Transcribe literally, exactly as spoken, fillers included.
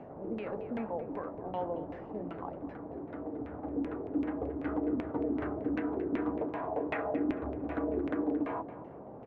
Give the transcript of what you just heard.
be a symbol for all of humankind.